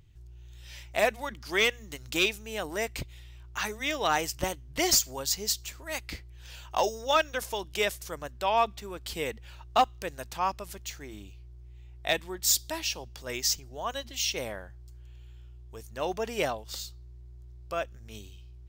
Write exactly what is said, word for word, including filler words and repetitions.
Edward grinned and gave me a lick. I realized that this was his trick. A wonderful gift from a dog to a kid, up in the top of a tree. Edward's special place he wanted to share with nobody else but me.